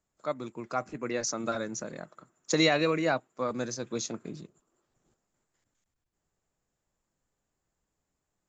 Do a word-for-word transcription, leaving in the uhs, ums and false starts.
आपका बिल्कुल काफी बढ़िया शानदार आंसर है आपका। चलिए आगे बढ़िए, आप मेरे से क्वेश्चन कीजिए।